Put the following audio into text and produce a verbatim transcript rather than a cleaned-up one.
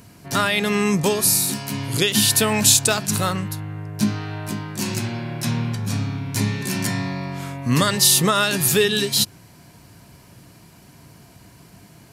einem Bus Richtung Stadtrand. Manchmal will ich